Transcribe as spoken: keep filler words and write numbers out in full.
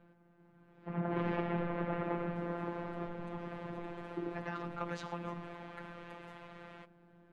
Natakot ka ba sa kulong?